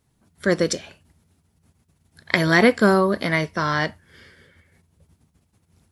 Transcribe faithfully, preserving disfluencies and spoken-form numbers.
for the day. I let it go and I thought,